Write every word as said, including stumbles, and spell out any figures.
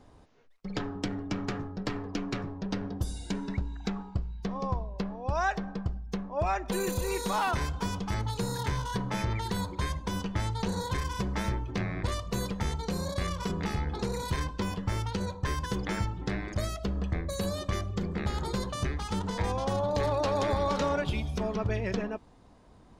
Oh, one, one, two, three, four. Oh, got a sheet for my bed and a